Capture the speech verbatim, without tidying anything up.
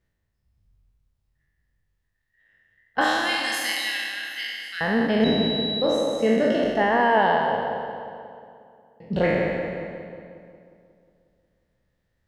Ay, no sé, la verdad, es fan. El dos siento que está re